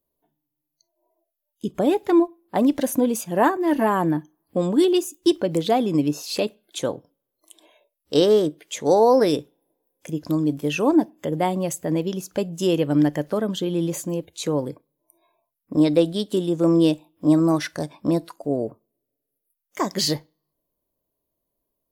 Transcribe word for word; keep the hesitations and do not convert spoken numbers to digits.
И поэтому они проснулись рано-рано, умылись и побежали навещать пчел. «Эй, пчелы!» — крикнул медвежонок, когда они остановились под деревом, на котором жили лесные пчелы. «Не дадите ли вы мне немножко медку?» «Как же!»